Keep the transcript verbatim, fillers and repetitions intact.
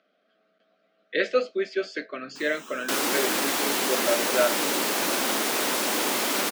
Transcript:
Estos juicios se conocieron con el nombre de juicios por la verdad.